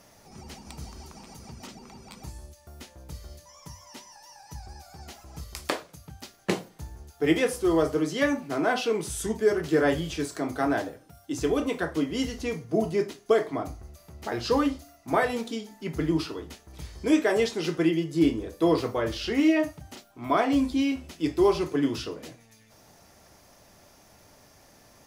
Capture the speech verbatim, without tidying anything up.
Приветствую вас, друзья, на нашем супергероическом канале. И сегодня, как вы видите, будет Пэкман. Большой, маленький и плюшевый. Ну и, конечно же, привидения. Тоже большие, маленькие и тоже плюшевые.